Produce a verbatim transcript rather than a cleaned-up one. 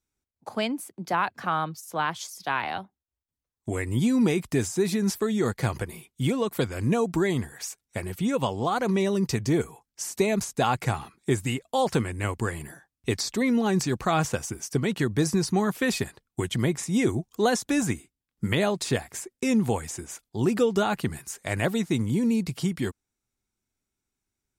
Quince.com slash style. When you make decisions for your company, you look for the no-brainers. And if you have a lot of mailing to do, Stamps dot com is the ultimate no-brainer. It streamlines your processes to make your business more efficient, which makes you less busy. Mail checks, invoices, legal documents, and everything you need to keep your